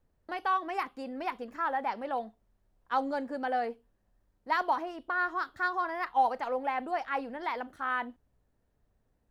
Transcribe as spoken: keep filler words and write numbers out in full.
ไม่ต้องไม่อยากกินไม่อยากกินข้าวแล้วแดกไม่ลงเอาเงินคืนมาเลยแล้วบอกให้ป้าข้างห้องนั้นออกไปจากโรงแรมด้วยไออยู่นั่นแหละรำคาญ